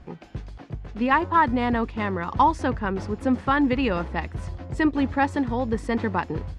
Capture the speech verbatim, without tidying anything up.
The iPod Nano camera also comes with some fun video effects. Simply press and hold the center button.